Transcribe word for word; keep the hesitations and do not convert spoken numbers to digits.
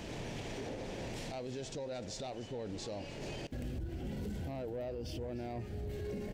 I was just told I had to stop recording, so. All right, we're out of the store now.